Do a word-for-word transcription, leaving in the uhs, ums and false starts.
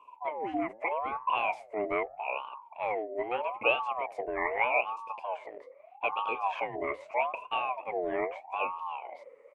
We have already passed through that period, and the native graduates of our higher institutions have begun to show their strength and emerge as heroes.